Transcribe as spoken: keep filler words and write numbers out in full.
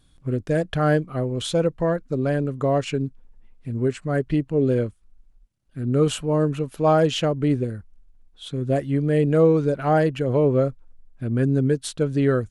But at that time I will set apart the land of Goshen, in which my people live, and no swarms of flies shall be there, so that you may know that I, Jehovah, am in the midst of the earth.